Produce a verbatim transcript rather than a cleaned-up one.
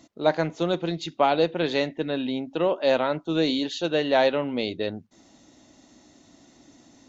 La canzone principale presente nell'intro è "Run to the Hills" degli Iron Maiden.